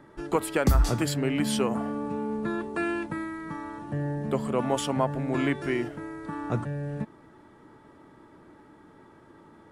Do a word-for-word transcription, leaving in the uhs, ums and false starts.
Κοτσιάνα, θα της μιλήσω. Το χρωμόσωμα που μου λείπει.